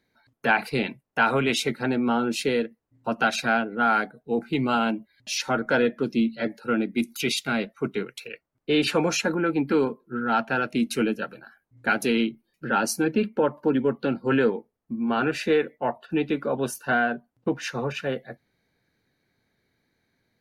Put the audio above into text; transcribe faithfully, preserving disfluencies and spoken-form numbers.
দেখেন, তাহলে সেখানে মানুষের হতাশা, রাগ, অভিমান, সরকারের প্রতি এক ধরনের বিতৃষ্ণায় ফুটে ওঠে। এই সমস্যাগুলো কিন্তু রাতারাতি চলে যাবে না। কাজেই রাজনৈতিক পট পরিবর্তন হলেও মানুষের অর্থনৈতিক অবস্থার খুব সহসায়